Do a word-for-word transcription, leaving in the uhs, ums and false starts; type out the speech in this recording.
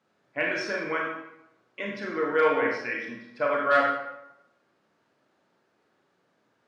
Henderson went into the railway station to telegraph